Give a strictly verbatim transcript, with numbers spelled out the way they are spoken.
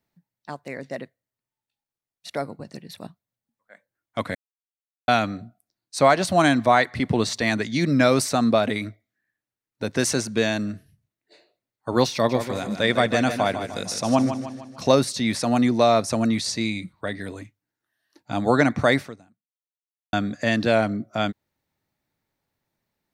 out there that have struggled with it as well. Okay. Okay. Um, so I just want to invite people to stand that you know somebody that this has been a real struggle, struggle for them. For them. They've, They've identified, identified with this. this. Someone, someone close to you, someone you love, someone you see regularly. Um, we're going to pray for them. Um, and um, um,